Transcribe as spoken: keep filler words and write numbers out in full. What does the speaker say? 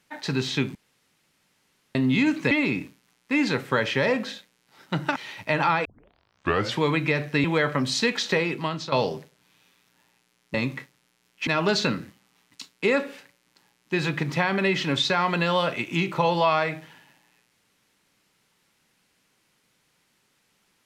back to the soup. And you think, gee, these are fresh eggs. And I, that's where we get the anywhere from six to eight months old. Think. Now listen, if there's a contamination of Salmonella, E. coli,